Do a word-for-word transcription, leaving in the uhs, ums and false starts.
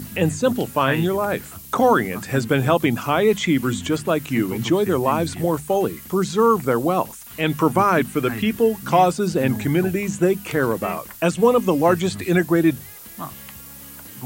and simplifying your life. Corient has been helping high achievers just like you enjoy their lives more fully, preserve their wealth, and provide for the people, causes, and communities they care about. As one of the largest integrated